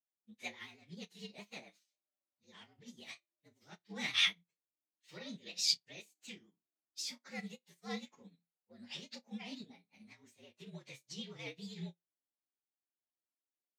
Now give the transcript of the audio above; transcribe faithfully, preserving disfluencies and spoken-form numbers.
مثل العالمية الأثاث، العربية اضغط واحد، For English press two. شكرا لاتصالكم، ونحيطكم علما أنه سيتم تسجيل هذه المكالمة